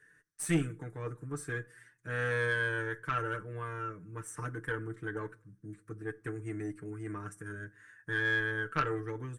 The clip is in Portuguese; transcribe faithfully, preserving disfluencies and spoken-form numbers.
Sim, concordo com você. É, cara, uma, uma saga que era muito legal, que, que poderia ter um remake ou um remaster, né? É, cara, os jogos